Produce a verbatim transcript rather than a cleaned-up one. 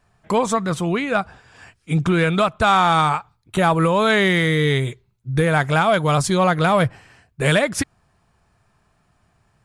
cosas de su vida, incluyendo hasta que habló de, de la clave, cuál ha sido la clave del éxito.